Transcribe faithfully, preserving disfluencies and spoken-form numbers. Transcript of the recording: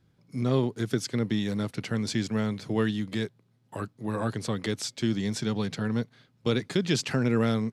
know if it's going to be enough to turn the season around to where you get where Arkansas gets to the N C double A tournament, but it could just turn it around